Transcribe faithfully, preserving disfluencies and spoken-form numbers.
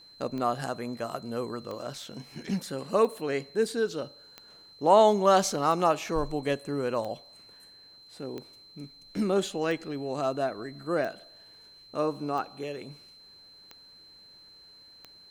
of not having gotten over the lesson. So hopefully, this is a long lesson. I'm not sure if we'll get through it all. So most likely we'll have that regret of not getting